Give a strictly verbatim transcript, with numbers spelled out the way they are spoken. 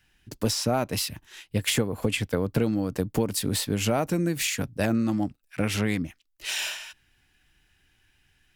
підписатися, якщо ви хочете отримувати порцію свіжатини в щоденному режимі.